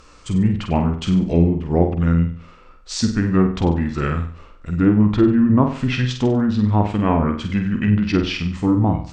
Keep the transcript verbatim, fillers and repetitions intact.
to meet one or two old frogmen sipping their toddy there, and they will tell you enough fishing stories in half an hour to give you indigestion for a month.